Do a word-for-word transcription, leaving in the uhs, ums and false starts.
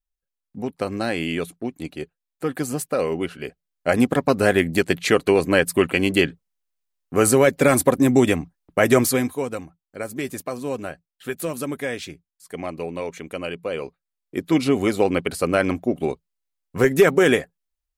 Будто она и ее спутники только с заставы вышли. Они пропадали где-то черт его знает сколько недель. «Вызывать транспорт не будем. Пойдем своим ходом. Разбейтесь повзодно. Швецов замыкающий», — скомандовал на общем канале Павел. И тут же вызвал на персональном куклу. «Вы где были?»